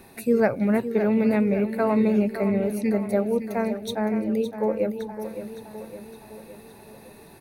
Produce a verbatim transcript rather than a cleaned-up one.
Killer, umuraperi w'umunyamerika wamenyekanye mu itsinda rya Wu-Tang Clan nibwo yavutse.